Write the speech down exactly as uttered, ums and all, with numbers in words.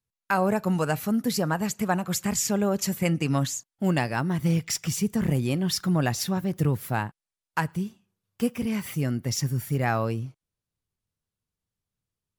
Ahora con Vodafone tus llamadas te van a costar solo ocho céntimos. Una gama de exquisitos rellenos como la suave trufa. ¿A ti qué creación te seducirá hoy?